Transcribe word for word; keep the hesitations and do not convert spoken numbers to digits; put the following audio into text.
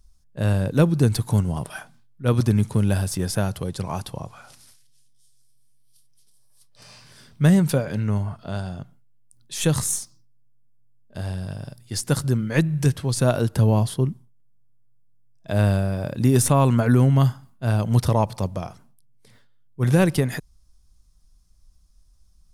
آه لابد أن تكون واضحة، لابد أن يكون لها سياسات وإجراءات واضحة. ما ينفع أنه آه شخص آه يستخدم عدة وسائل تواصل آه لإيصال معلومة آه مترابطة ببعض. ولذلك يعني